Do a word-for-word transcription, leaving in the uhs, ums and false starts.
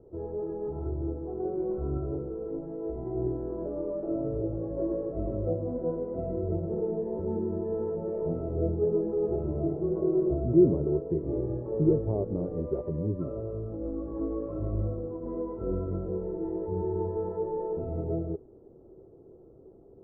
Gemalos punkt de, Ihr Partner in Sachen Musik.